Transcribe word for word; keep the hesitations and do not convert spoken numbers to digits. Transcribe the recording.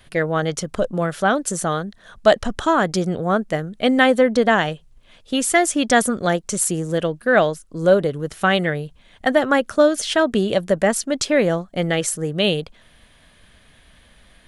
Edgar wanted to put more flounces on, but Papa didn't want them, and neither did I. He says he doesn't like to see little girls loaded with finery, and that my clothes shall be of the best material and nicely made.